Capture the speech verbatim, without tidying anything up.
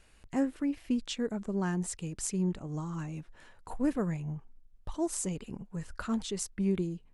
Every feature of the landscape seemed alive, quivering, pulsating with conscious beauty.